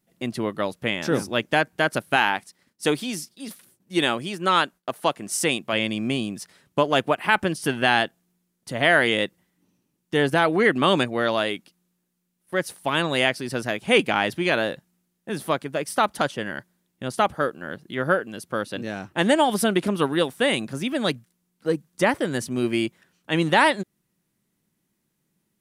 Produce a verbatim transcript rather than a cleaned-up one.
into a girl's pants. True. Like that that's a fact. So he's he's you know, he's not a fucking saint by any means. But like what happens to that to Harriet, there's that weird moment where like Fritz finally actually says like, "Hey guys, we gotta this is fucking like stop touching her. You know, stop hurting her. You're hurting this person." Yeah. And then all of a sudden it becomes a real thing because even like like death in this movie, I mean that